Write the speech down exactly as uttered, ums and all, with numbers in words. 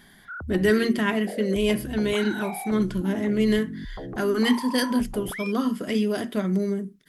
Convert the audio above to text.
مادام انت عارف ان هي في امان او في منطقة امنة، او ان انت تقدر توصل لها في اي وقت عموما.